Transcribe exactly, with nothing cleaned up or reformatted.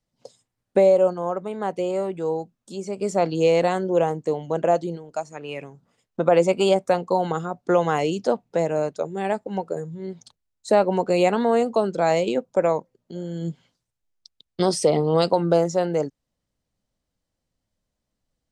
pero Norma y Mateo yo quise que salieran durante un buen rato y nunca salieron. Me parece que ya están como más aplomaditos, pero de todas maneras como que, mm, o sea, como que ya no me voy en contra de ellos, pero mm, no sé, no me convencen del